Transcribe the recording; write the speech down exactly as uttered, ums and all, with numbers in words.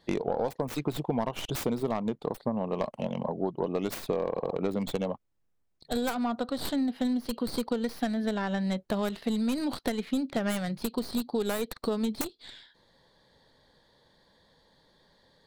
واصلا سيكو سيكو معرفش لسه نزل على النت اصلا ولا لا، يعني موجود ولا لسه لازم سينما؟ لا ما اعتقدش ان فيلم سيكو سيكو لسه نزل على النت، هو الفيلمين مختلفين تماما. سيكو سيكو لايت كوميدي